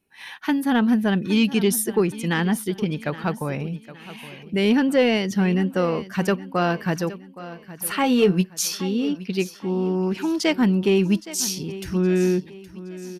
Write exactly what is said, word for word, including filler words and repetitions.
한 사람 한 사람 일기를 쓰고 있지는 않았을 테니까 과거에. 네 현재 저희는 또 가족과 가족 사이의 위치 그리고 형제 관계의 위치 둘